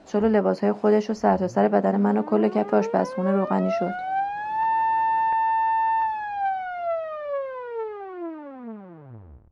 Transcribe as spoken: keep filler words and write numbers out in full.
شل و لباسهای خودش و سر تا سر بدن من و کل کف آشپزخونه روغنی شد.